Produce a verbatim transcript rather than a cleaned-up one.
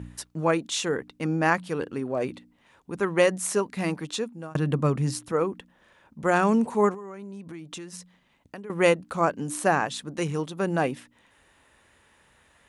white shirt, immaculately white, with a red silk handkerchief knotted about his throat, brown corduroy knee breeches, and a red cotton sash with the hilt of a knife